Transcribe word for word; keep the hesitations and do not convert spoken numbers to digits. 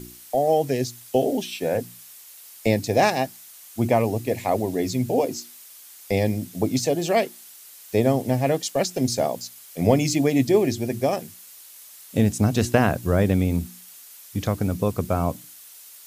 all this bullshit. And to that, we got to look at how we're raising boys. And what you said is right. They don't know how to express themselves. And one easy way to do it is with a gun. And it's not just that, right? I mean, you talk in the book about